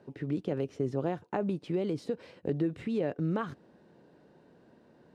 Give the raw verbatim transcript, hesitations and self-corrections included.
au public avec ses horaires habituels et ce depuis mars.